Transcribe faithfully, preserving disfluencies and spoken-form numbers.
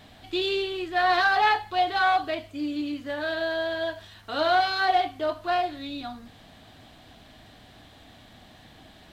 Bêtise, les prénoms bêtises, oh les deux poils riants.